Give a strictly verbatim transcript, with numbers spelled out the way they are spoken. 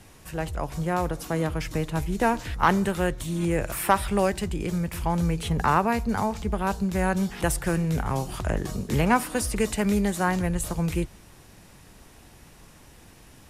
Vielleicht auch ein Jahr oder zwei Jahre später wieder. Andere, die Fachleute, die eben mit Frauen und Mädchen arbeiten auch, die beraten werden. Das können auch äh, längerfristige Termine sein, wenn es darum geht,